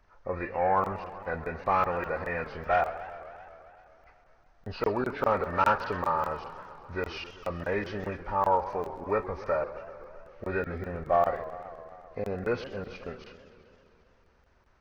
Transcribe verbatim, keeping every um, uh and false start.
of the arms, and then finally the hands and back. And so we were trying to maximize this amazingly powerful whip effect within the human body. And in this instance,